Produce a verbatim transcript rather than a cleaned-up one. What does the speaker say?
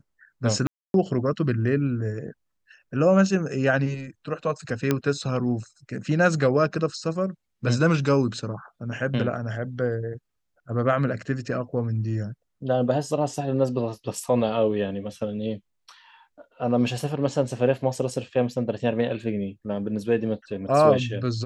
بس اه. اللي هو خروجاته بالليل، آه، اللي هو مثلا يعني تروح تقعد في كافيه وتسهر، وفي في ناس جواها كده في السفر. بس مم. ده مش جوي بصراحة. انا احب، مم. لا انا احب ابقى بعمل اكتيفيتي اقوى من دي يعني. لا انا بحس صراحه الساحل الناس بتصطنع قوي، يعني مثلا ايه، انا مش هسافر مثلا سفريه في مصر اصرف فيها مثلا تلاتين اربعين الف جنيه، لا بالنسبه لي دي ما ت- ما اه تسواش يعني.